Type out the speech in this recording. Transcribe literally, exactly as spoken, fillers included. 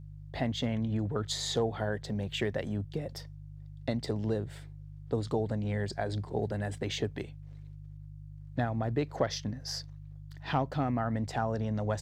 pension you worked so hard to make sure that you get, and to live those golden years as golden as they should be. Now, my big question is, how come our mentality in the West